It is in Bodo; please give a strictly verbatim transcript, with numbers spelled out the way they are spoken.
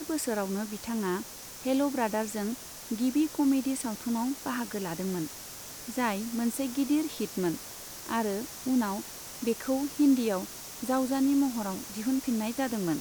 बोसोरावनो बिथाङा हेल' ब्रादारजों गिबि कमेडि सावथुनाव बाहागो लादोंमोन, जाय मोनसे गिदिर हिटमोन, आरो उनाव बेखौ हिन्दीआव जावजानि महराव दिहुनफिननाय जादोंमोन।